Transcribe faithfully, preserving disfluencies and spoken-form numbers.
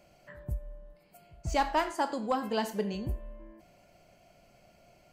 Siapkan satu buah gelas bening.